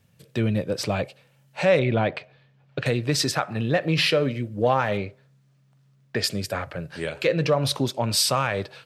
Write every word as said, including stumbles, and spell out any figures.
doing it that's like, hey, like, okay, this is happening. Let me show you why this needs to happen. Yeah. Getting the drama schools on side